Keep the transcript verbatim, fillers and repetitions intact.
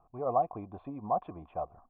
we are likely to see much of each other.